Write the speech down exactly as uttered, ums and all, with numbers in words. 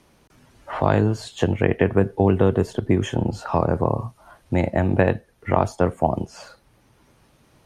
Files generated with older distributions, however, may embed raster fonts.